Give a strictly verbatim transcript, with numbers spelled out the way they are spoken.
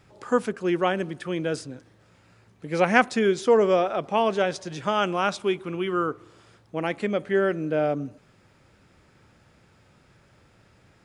perfectly right in between, doesn't it? Because I have to sort of uh, apologize to John last week when we were, when I came up here and um,